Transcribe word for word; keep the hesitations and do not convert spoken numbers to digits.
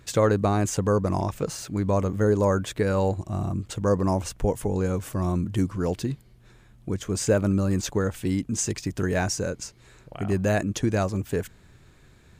started buying suburban office. We bought a very large-scale um, suburban office portfolio from Duke Realty, which was seven million square feet and sixty-three assets. Wow. We did that in two thousand fifteen.